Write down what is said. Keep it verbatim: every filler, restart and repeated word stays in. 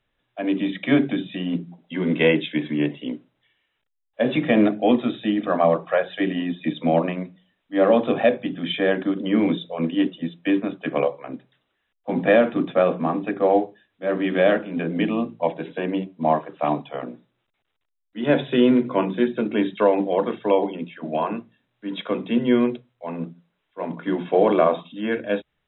and it is good to see you engage with VAT. As you can also see from our press release this morning, we are also happy to share good news on VAT's business development compared to twelve months ago, where we were in the middle of the semi-market downturn. We have seen consistently strong order flow in Q one, which continued on from Q four last year as